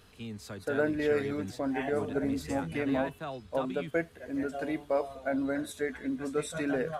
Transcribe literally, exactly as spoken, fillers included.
Suddenly, a huge quantity of green smoke came out of the pit in the three puff and went straight into the still air.